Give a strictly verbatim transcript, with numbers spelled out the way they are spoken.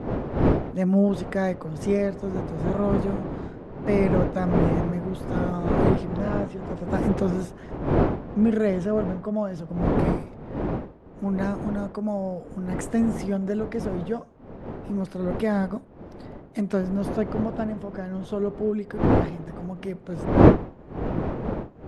de música, de conciertos, de todo ese rollo, pero también me gusta el gimnasio, ta, ta, ta. Entonces mis redes se vuelven como eso, como que una, una, como una extensión de lo que soy yo y mostrar lo que hago. Entonces no estoy como tan enfocada en un solo público y la gente como que pues